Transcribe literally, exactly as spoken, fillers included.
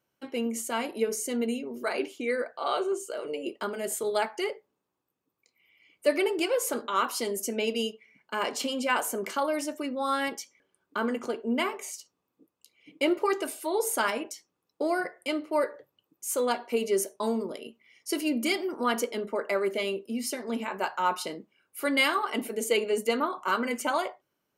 camping site, Yosemite, right here. Oh, this is so neat. I'm going to select it. They're going to give us some options to maybe uh, change out some colors if we want. I'm going to click Next. Import the full site or import select pages only. So if you didn't want to import everything, you certainly have that option. For now, and for the sake of this demo, I'm going to tell it,